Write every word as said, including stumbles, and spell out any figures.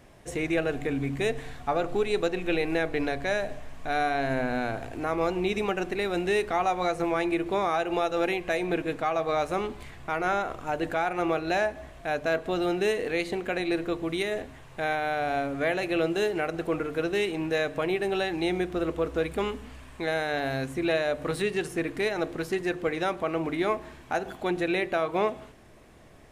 செய்தியாளர் கேள்விக்கு அவர் கூறிய பதில்கள் என்ன அப்படின்னாக்க, நாம் வந்து நீதிமன்றத்திலே வந்து கால அவகாசம் வாங்கியிருக்கோம், ஆறு மாதம் வரை டைம் இருக்குது கால அவகாசம். ஆனால் அது காரணம் அல்ல. தற்போது வந்து ரேஷன் கடையில் இருக்கக்கூடிய வேலைகள் வந்து நடந்து கொண்டிருக்கிறது. இந்த பணியிடங்களை நியமிப்பதில் பொறுத்த வரைக்கும் சில ப்ரொசீஜர்ஸ் இருக்குது. அந்த ப்ரொசீஜர் படி தான் பண்ண முடியும். அதுக்கு கொஞ்சம் லேட் ஆகும்.